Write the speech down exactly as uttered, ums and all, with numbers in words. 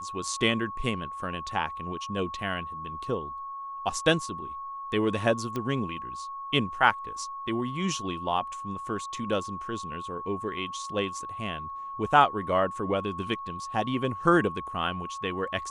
was standard payment for an attack in which no Terran had been killed. Ostensibly, they were the heads of the ringleaders. In practice, they were usually lopped from the first two dozen prisoners or overaged slaves at hand, without regard for whether the victims had even heard of the crime which they were executing.